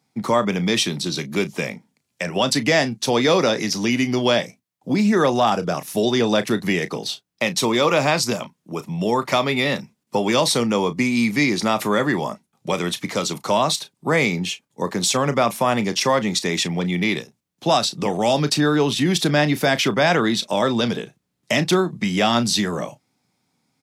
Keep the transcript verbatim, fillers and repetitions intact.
Carbon emissions is a good thing. And once again, Toyota is leading the way. We hear a lot about fully electric vehicles, and Toyota has them, with more coming in. But we also know a B E V is not for everyone, whether it's because of cost, range, or concern about finding a charging station when you need it. Plus, the raw materials used to manufacture batteries are limited. Enter Beyond Zero.